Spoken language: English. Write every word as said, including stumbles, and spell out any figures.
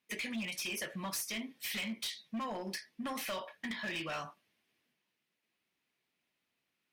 the communities of Mostyn, Flint, Mold, Northop and Holywell.